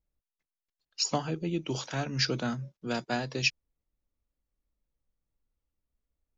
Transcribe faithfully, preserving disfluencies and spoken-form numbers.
صاحب یه دختر میشدم و بعدش